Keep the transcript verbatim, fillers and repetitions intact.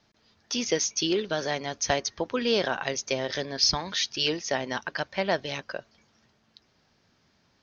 Dieser Stil war seinerzeit populärer als der Renaissance-Stil seiner A-cappella-Werke.